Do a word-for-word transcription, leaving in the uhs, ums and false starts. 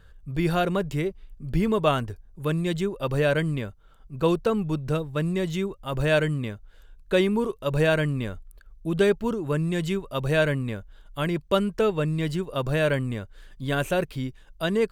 बिहारमध्ये भीमबांध वन्यजीव अभयारण्य, गौतम बुद्ध वन्यजीव अभयारण्य, कैमुर अभयारण्य, उदयपूर वन्यजीव अभयारण्य आणि पंत वन्यजीव अभयारण्य यांसारखी अनेक